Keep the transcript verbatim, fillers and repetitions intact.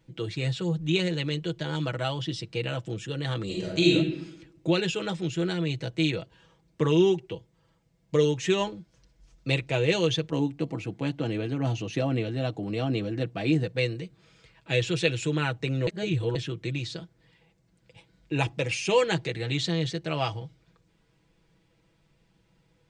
Si esos diez elementos están amarrados, si se quiere, a las funciones administrativas. ¿Cuáles son las funciones administrativas? Producto, producción, mercadeo de ese producto, por supuesto, a nivel de los asociados, a nivel de la comunidad, a nivel del país, depende. A eso se le suma la tecnología que se utiliza, las personas que realizan ese trabajo,